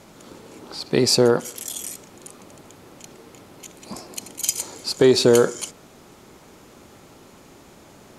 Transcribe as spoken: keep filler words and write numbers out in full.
spacer, spacer,